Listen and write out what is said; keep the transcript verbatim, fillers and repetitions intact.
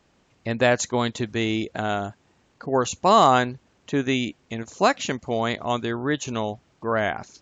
and that's going to be uh, correspond to the inflection point on the original graph.